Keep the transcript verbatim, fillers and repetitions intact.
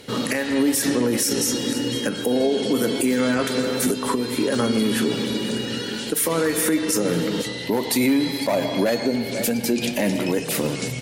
and recent releases, and all with an ear out for the quirky and unusual. The Friday Freak Zone, brought to you by Raglan Vintage and Retro.